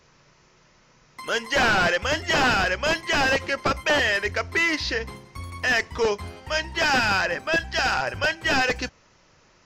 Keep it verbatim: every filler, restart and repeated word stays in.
Mangiare, mangiare, mangiare che fa bene, capisce? Ecco, mangiare, mangiare, mangiare che